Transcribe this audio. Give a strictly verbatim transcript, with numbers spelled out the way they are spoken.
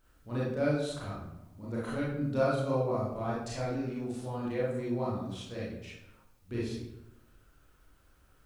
When it does come, when the curtain does go up, I tell you, you'll find everyone on the stage busy.